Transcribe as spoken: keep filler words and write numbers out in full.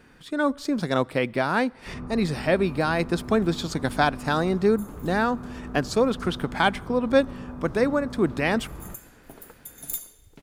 You know, seems like an okay guy, and he's a heavy guy at this point. He looks just like a fat Italian dude now, and so does Chris Kirkpatrick a little bit, but they went into a dance